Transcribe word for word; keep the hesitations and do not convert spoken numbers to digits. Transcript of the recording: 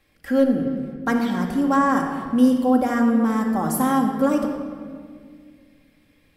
ขึ้นปัญหาที่ว่ามีโกดังมาก่อสร้างใกล้กับ